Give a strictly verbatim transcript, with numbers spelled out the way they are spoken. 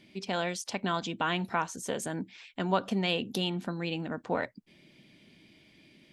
retailers' technology buying processes, and, and what can they gain from reading the report?